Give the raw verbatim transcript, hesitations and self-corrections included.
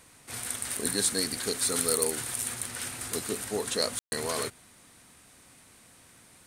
We just need to cook some of that old, we cooked pork chops here a while ago.